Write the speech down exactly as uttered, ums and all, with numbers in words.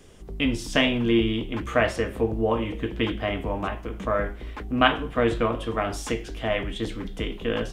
insanely impressive for what you could be paying for a MacBook Pro. The MacBook Pros go up to around six K, which is ridiculous.